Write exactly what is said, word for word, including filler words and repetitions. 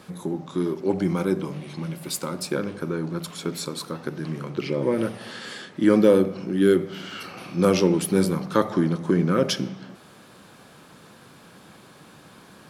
njihovog obima redovnih manifestacija, nekada je u Gatsko-Svetosavska akademija održavana i onda je, nažalost, ne znam kako i na koji način,